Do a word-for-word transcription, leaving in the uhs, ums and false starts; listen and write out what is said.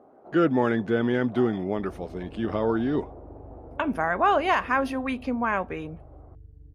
Good morning, Demi. I'm doing wonderful, thank you. How are you? I'm very well, yeah. How's your week in WoW been?